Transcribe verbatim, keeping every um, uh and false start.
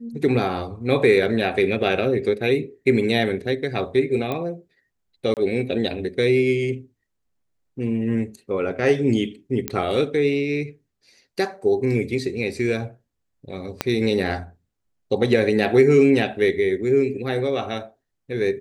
Nói chung là nói về âm nhạc thì mấy bài đó thì tôi thấy khi mình nghe mình thấy cái hào khí của nó ấy, tôi cũng cảm nhận được cái ừm, gọi là cái nhịp nhịp thở, cái chắc của người chiến sĩ ngày xưa ờ, khi nghe nhạc. Còn bây giờ thì nhạc quê hương, nhạc về, về quê hương cũng hay quá bà ha. Thế về